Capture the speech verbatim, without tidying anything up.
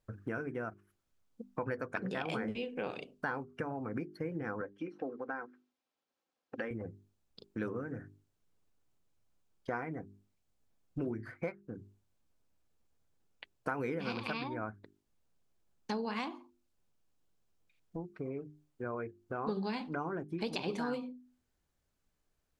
Nhớ rồi chưa? Hôm nay tao cảnh Dạ cáo em mày. biết rồi. Tao cho mày biết thế nào là chí khôn của tao. Đây nè, lửa nè, trái nè, mùi khét nè. Tao nghĩ rằng là mày sắp đi À, rồi. xấu quá. Ok, rồi đó. Mừng quá. Đó là chí Phải khôn chạy của tao. thôi.